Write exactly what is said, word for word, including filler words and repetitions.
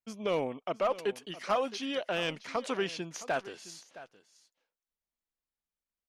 is known about its ecology and conservation status.